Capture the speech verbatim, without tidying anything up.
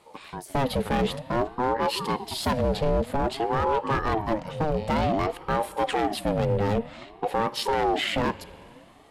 thirty-first of August at seventeen forty-one, got up at midday, left both the transfer window before it slammed shut.